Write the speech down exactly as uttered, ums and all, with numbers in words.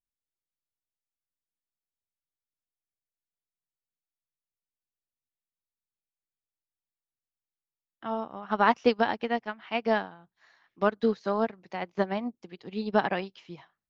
آه، آه، هابعت لِك بقى كده كام حاجة برضه صور بتاعة زمان، تبقي تقولي لي بقى رأيِك فيها.